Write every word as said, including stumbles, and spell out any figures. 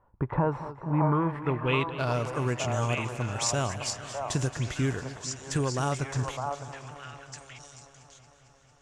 Because we move the weight of originality from ourselves to the computers to allow the computer